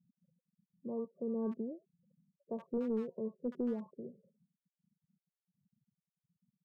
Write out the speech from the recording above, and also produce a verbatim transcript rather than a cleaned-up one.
motonabe, sashimi, or sukiyaki.